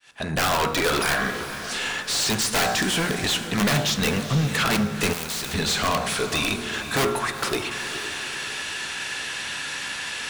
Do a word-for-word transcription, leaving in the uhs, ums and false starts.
And now, dear lamb, since thy tutor is imagining unkind things in his heart for thee, go quickly.